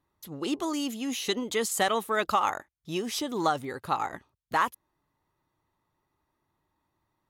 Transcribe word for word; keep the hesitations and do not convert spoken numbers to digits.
We believe you shouldn't just settle for a car. You should love your car. That's